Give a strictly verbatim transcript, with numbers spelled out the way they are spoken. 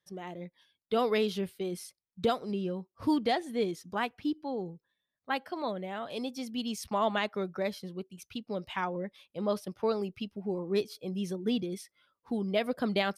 Matter. Don't raise your fist. Don't kneel. Who does this? Black people. Like, come on now. And it just be these small microaggressions with these people in power. And most importantly, people who are rich and these elitists who never come down